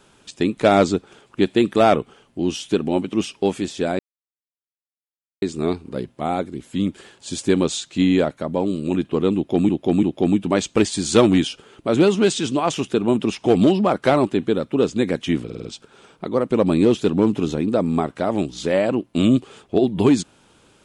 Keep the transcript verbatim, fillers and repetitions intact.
tem em casa, porque tem, claro, os termômetros oficiais, né, da IPAGRE, enfim, sistemas que acabam monitorando com muito, com, muito, com muito mais precisão isso. Mas mesmo esses nossos termômetros comuns marcaram temperaturas negativas. Agora pela manhã os termômetros ainda marcavam zero, um ou dois